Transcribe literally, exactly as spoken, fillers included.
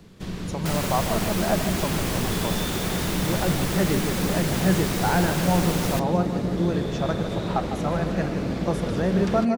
تسعمية وأربعتاشر ل ألف وتسعمية وخمستاشر وأجهزت وأجهزت على معظم ثروات الدول اللي شاركت في الحرب، سواء كانت المنتصر زي بريطانيا